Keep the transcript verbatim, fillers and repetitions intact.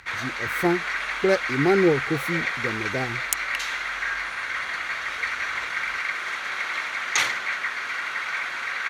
dzi efa kple Emmanuel Kofi Demega.